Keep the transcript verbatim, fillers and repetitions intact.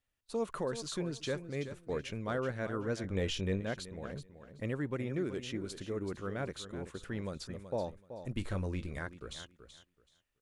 So of course, as soon as Jeff made the fortune, Myra had her resignation in next morning, and everybody knew that she was to go to a dramatic school for three months in the fall and become a leading actress.